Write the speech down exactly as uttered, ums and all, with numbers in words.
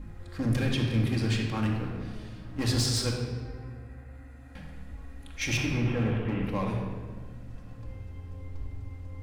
când trece prin criză și panică, este să se și și din cele spirituale,